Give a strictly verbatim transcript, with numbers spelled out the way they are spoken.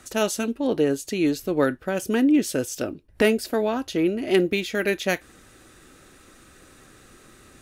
That's how simple it is to use the WordPress menu system. Thanks for watching, and be sure to check